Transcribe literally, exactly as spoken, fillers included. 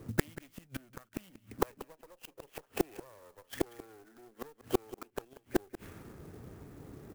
pays décide d'un pays, bah, il va falloir se concerter, hein, parce que le vote britannique